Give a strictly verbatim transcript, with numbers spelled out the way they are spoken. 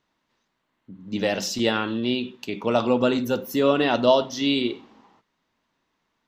diversi anni che con la globalizzazione ad oggi